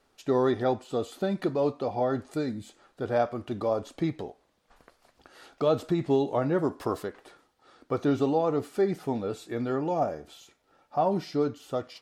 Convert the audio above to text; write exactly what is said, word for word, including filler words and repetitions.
story helps us think about the hard things that happen to God's people. God's people are never perfect, but there's a lot of faithfulness in their lives. How should such